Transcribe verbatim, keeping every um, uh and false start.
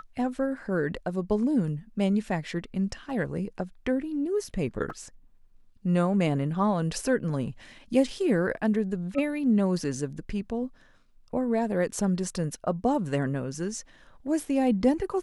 ever heard of a balloon manufactured entirely of dirty newspapers? No man in Holland, certainly, yet here, under the very noses of the people, or rather at some distance above their noses, was the identical